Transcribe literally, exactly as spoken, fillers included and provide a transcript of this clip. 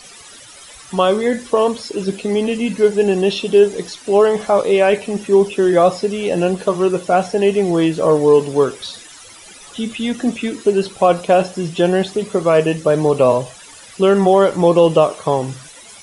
MyWeirdPrompts is a community-driven initiative exploring how A I can fuel curiosity and uncover the fascinating ways our world works. G P U compute for this podcast is generously provided by Modal. Learn more at modal dot com.